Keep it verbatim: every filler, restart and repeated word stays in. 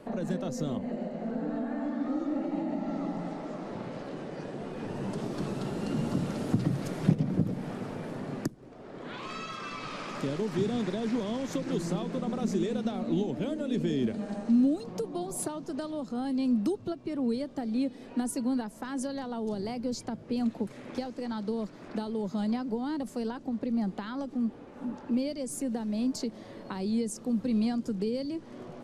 Apresentação. Quero ouvir a André João sobre o salto da brasileira da Lohane Oliveira. Muito bom salto da Lohane, em dupla pirueta ali na segunda fase. Olha lá, o Oleg Ostapenko, que é o treinador da Lohane agora, foi lá cumprimentá-la com merecidamente aí esse cumprimento dele.